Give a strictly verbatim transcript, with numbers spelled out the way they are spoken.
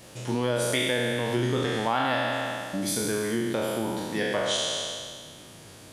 ponuja spet eno veliko tekmovanje. Mislim, da je Utah Hood je pač